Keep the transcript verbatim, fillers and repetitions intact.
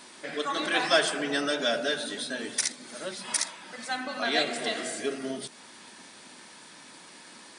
Вот напряглась у меня нога, да, здесь, смотрите. Раз. А я вернулся.